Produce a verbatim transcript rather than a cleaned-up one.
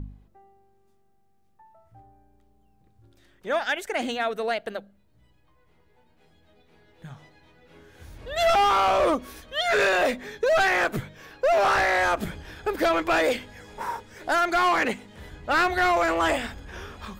You know what? I'm just gonna hang out with the lamp in the... No. No! Lamp! Lamp! I'm coming, buddy! I'm going! I'm going, lamp! Oh,